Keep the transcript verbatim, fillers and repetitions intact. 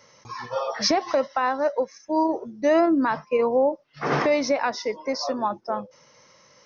J'ai préparé au four deux maquereaux que j'ai achetés ce matin.